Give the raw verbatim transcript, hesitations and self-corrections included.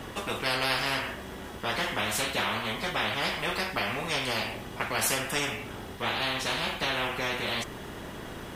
được ra La Han, và các bạn sẽ chọn những cái bài hát nếu các bạn muốn nghe nhạc hoặc là xem phim, và An sẽ hát karaoke thì An